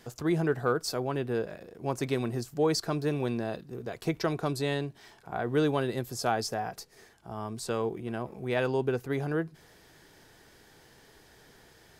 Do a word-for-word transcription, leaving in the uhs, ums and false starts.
three hundred hertz. I wanted to, once again, when his voice comes in, when that, that kick drum comes in, I really wanted to emphasize that. Um, so, you know, we added a little bit of three hundred.